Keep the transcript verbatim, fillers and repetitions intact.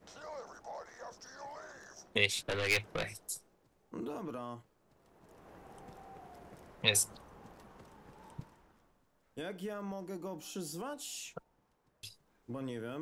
Jeszcze tak jak powiedz. Dobra. Jest. Jak ja mogę go przyzwać? Bo nie wiem.